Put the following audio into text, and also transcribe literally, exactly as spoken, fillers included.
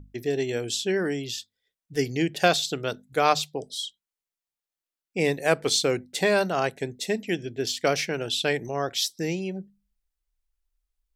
video series, The New Testament Gospels. In episode ten, I continue the discussion of Saint Mark's theme,